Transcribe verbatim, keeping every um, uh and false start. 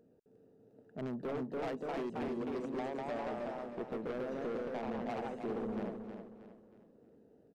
An adult life stadium with a small bar with a red curve on the ice skating rink.